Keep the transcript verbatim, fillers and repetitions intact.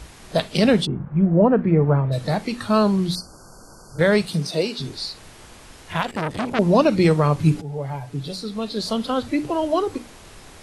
that energy. You want to be around that. That becomes very contagious. Happy people want to be around people who are happy just as much as sometimes people don't want to be.